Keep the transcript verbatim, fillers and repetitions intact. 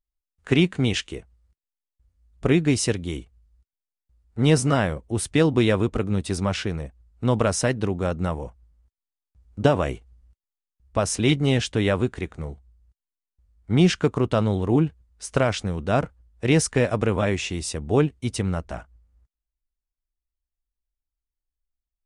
Крик Мишки. «Прыгай, Сергей!» Не знаю, успел бы я выпрыгнуть из машины, но бросать друга одного. «Давай!» Последнее, что я выкрикнул. Мишка крутанул руль, страшный удар, резкая обрывающаяся боль и темнота.